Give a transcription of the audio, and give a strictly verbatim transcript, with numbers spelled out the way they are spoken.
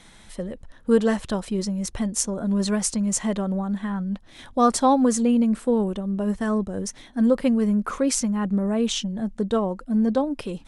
Philip, who had left off using his pencil and was resting his head on one hand, while Tom was leaning forward on both elbows and looking with increasing admiration at the dog and the donkey.